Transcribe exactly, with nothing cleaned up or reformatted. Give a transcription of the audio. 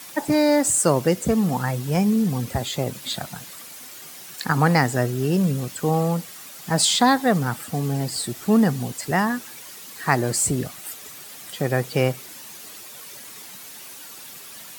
سطح ثابت معینی منتشر می شود. اما نظریه نیوتن از شر مفهوم ستون مطلق خلاصی یافت، چرا که